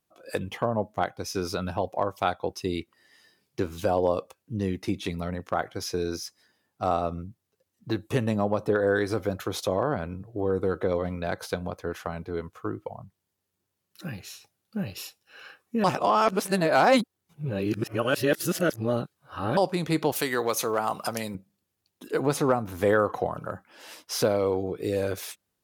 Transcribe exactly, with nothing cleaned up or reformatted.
internal practices and help our faculty develop new teaching learning practices, um, depending on what their areas of interest are and where they're going next and what they're trying to improve on. Nice, nice. Yeah. Helping people figure what's around, I mean, what's around their corner. So if